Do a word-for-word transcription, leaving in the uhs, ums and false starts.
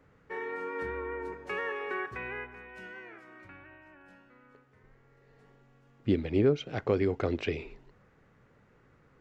Bienvenidos a Código Country.